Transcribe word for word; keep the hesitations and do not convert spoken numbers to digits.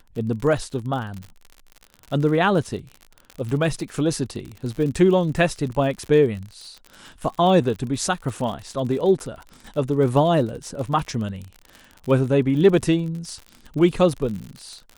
in the breast of man. And the reality of domestic felicity has been too long tested by experience for either to be sacrificed on the altar of the revilers of matrimony, whether they be libertines, weak husbands,